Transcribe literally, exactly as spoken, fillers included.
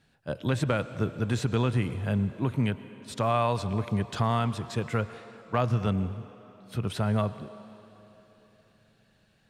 uh, less about the, the disability and looking at styles and looking at times, et cetera, rather than sort of saying, oh,